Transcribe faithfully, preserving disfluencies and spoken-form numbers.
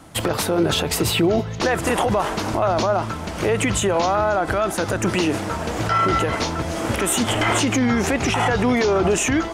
Personne à chaque session. Lève, t'es trop bas. Voilà, voilà. Et tu tires, voilà, comme ça, t'as tout pigé. Nickel. Parce que si, si tu fais toucher ta douille euh, dessus,